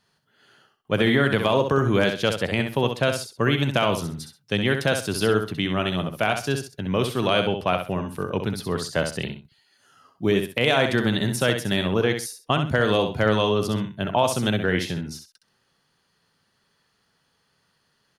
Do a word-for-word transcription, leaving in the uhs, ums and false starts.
Whether you're a developer who has just a handful of tests or even thousands, then your tests deserve to be running on the fastest and most reliable platform for open source testing. With A I-driven insights and analytics, unparalleled parallelism, and awesome integrations,